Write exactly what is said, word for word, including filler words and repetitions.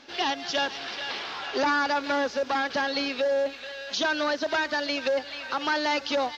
Gunshot. Lord have mercy, Barton Levy. John knows Barton Levy. A man like you.